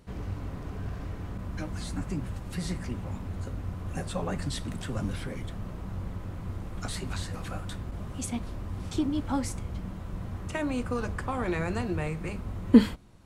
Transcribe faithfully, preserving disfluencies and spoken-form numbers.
No, there's nothing physically wrong. That's all I can speak to, I'm afraid. I'll see myself out. He said, keep me posted. Tell me you call the coroner and then maybe.